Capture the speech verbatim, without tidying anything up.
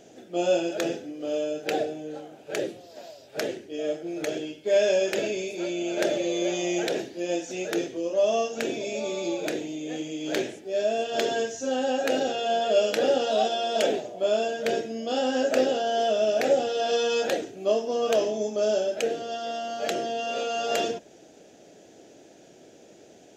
مدد مدد يا ابن الكريم يا سيد إبراهيم يا سلام مدد مدد نظرة ومدد